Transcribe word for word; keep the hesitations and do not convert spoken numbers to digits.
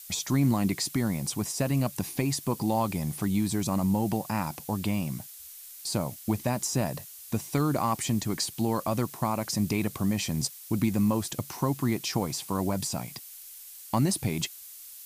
streamlined experience with setting up the Facebook login for users on a mobile app or game. So, with that said, the third option to explore other products and data permissions would be the most appropriate choice for a website. On this page,